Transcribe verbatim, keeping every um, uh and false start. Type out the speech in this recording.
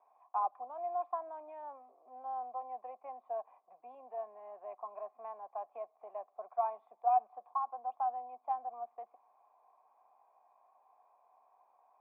A punoni ndoshta në një në ndonjë drejtim që të binden dhe kongresmenët atje të cilët përkrajnë shqiptarët që të hapet ndoshta edhe një qendër më specifik.